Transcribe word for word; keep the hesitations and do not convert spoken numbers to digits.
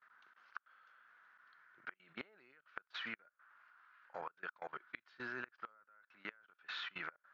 Veuillez bien lire, faites suivant. On va dire qu'on veut utiliser l'explorateur client, je fais suivant.